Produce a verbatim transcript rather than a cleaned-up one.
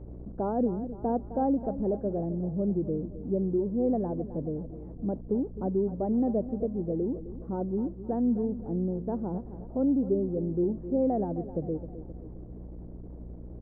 Car ತಾತ್ಕಾಲಿಕ ಫಲಕಗಳನ್ನು ಹೊಂದಿದೆ ಎಂದು ಹೇಳಲಾಗುತ್ತದೆ ಮತ್ತು ಅದು ಬಣ್ಣದ ಕಿಟಕಿಗಳು ಹಾಗೂ ಸನ್ ರೂಫ್ ಅನ್ನು ಸಹ ಹೊಂದಿದೆ ಎಂದು ಹೇಳಲಾಗುತ್ತದೆ.